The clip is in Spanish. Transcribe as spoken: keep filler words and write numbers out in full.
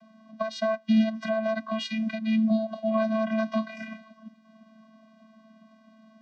Pasa y entra al arco sin que ningún jugador la toque.